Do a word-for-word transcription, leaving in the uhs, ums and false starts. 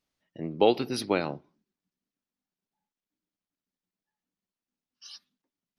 and bolted as well.